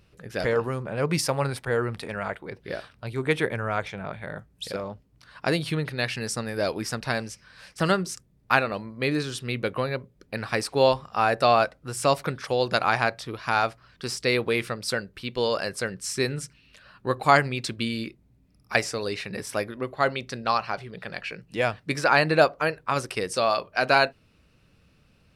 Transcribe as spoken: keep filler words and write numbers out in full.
exactly. prayer room, and there'll be someone in this prayer room to interact with. Yeah. Like you'll get your interaction out here. Yeah. So I think human connection is something that we sometimes, sometimes, I don't know, maybe this is just me, but growing up in high school, I thought the self-control that I had to have to stay away from certain people and certain sins required me to be isolationist, like required me to not have human connection. Yeah. Because I ended up, I mean, I was a kid. So at that